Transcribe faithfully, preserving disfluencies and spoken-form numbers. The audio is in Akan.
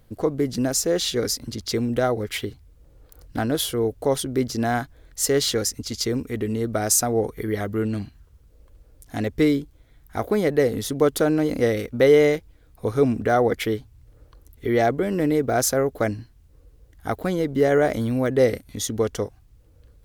nkɔ bɛgyina Celsius nkyekyɛmu da awɔtwe na no soro kɔ so bɛgyina Celsius nkyekyɛmu aduonu baasa wɔ ewiabere no. Anepei akonya dɛ nsubɔtɔ no yɛ bɛyɛ ɔham da awɔtwe. Ewiabere no ne baasa rekwan. Akonya biara enyi wɔ dɛ nsubɔtɔ.